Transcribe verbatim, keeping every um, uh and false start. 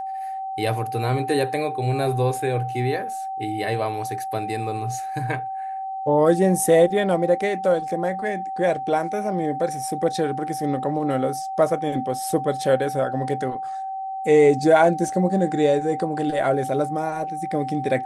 Y afortunadamente ya tengo como unas doce orquídeas y ahí vamos expandiéndonos. Oye, en serio, no, mira que todo el tema de cue- cuidar plantas a mí me parece súper chévere porque es uno como uno de los pasatiempos súper chéveres, o sea, como que tú, eh, yo antes como que no quería desde como que le hables a las matas y como que interactúas